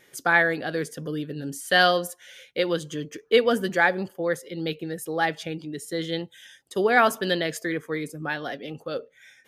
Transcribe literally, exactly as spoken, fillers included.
inspiring others to believe in themselves. It was it was the driving force in making this life-changing decision to where I'll spend the next three to four years of my life, end quote.